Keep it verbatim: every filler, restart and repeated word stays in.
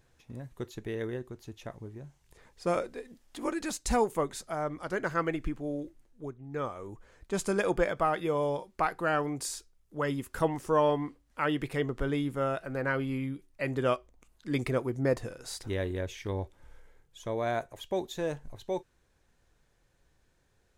Yeah, good to be here with you. Good to chat with you. So, do you want to just tell folks, um, I don't know how many people would know, just a little bit about your background, where you've come from, how you became a believer, and then how you ended up linking up with Medhurst. Yeah, yeah, sure. So uh, I've spoke to, I've spoke